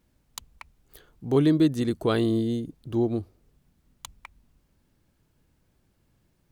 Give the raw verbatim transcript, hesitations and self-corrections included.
Bɔlɛn bɛ jili kwai duomu.